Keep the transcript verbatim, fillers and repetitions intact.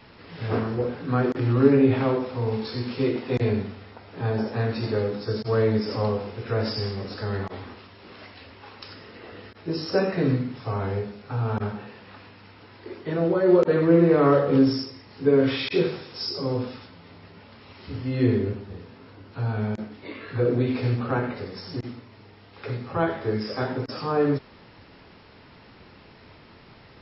uh, what might be really helpful to kick in as antidotes, as ways of addressing what's going on. The second five, uh, in a way what they really are is they're shifts of view uh, that we can practice. We can practice at the times